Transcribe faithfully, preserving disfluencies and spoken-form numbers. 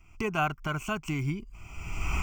नाट्यदार तरसाचेही